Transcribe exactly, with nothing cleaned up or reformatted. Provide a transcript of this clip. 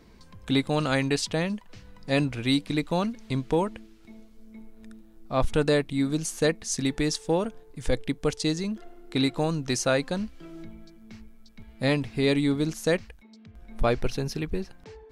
click on I understand and re-click on import. After that you will set slippage for effective purchasing. Click on this icon and here you will set five percent slippage.